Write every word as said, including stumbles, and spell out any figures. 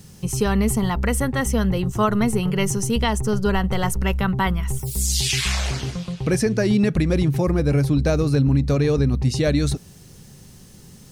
Omisiones en la presentación de informes de ingresos y gastos durante las precampañas. Presenta I N E primer informe de resultados del monitoreo de noticiarios